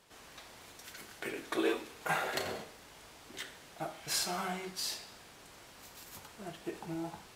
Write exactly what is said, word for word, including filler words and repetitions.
Bit of glue up the sides, add a bit more.